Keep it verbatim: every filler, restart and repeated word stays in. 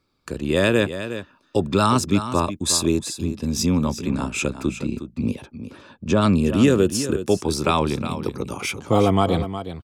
kariere, ob glasbi pa v svet intenzivno prinaša tudi mir. Đani Rijavec, lepo pozdravljen in dobrodošel. Hvala, Marjan.